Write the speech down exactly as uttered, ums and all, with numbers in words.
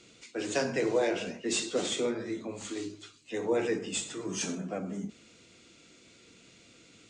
Per tante guerre, le situazioni di conflitto, le guerre distruggono i bambini.